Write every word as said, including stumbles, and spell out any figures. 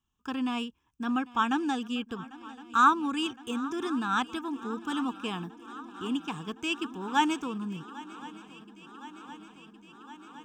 ക്കറിനായി നമ്മൾ പണം നൽകിയിട്ടും ആ മുറിയിൽ എന്തൊരു നാറ്റവും പൂപ്പലുമൊക്കെയാണ്. എനിക്ക് അകത്തേക്ക് പോകാനേ തോന്നുന്നില്ല.